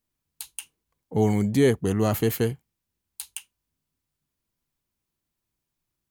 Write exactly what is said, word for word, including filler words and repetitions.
Oòrùn díẹ̀ pẹ̀lú afẹ́fẹ́.